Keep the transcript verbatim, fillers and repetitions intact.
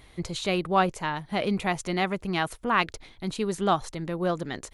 to shade whiter, her interest in everything else flagged, and she was lost in bewilderment.